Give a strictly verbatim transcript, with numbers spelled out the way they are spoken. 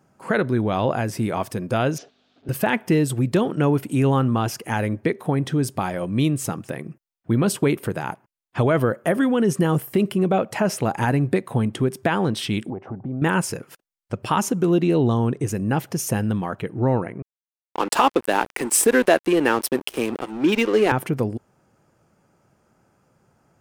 incredibly well, as he often does. The fact is, we don't know if Elon Musk adding Bitcoin to his bio means something. We must wait for that. However, everyone is now thinking about Tesla adding Bitcoin to its balance sheet, which would be massive. The possibility alone is enough to send the market roaring. On top of that, consider that the announcement came immediately after the